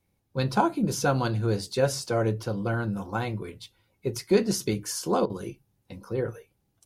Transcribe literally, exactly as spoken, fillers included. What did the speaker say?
When talking to someone who has just started to learn the language, it's good to speak slowly and clearly.